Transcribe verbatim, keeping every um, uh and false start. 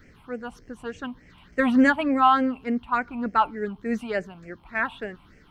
for this position. There's nothing wrong in talking about your enthusiasm, your passion,